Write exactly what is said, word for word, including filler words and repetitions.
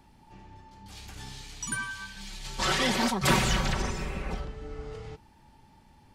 可以想想看。